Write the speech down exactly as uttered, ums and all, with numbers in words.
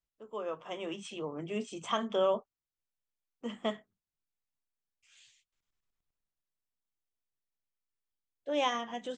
如果有朋友一起，我们就一起唱歌哦。对呀、他就